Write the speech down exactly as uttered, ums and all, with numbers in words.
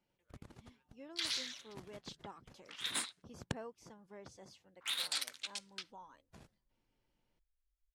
You're looking for witch doctors. He spoke some verses from the Quran and move on.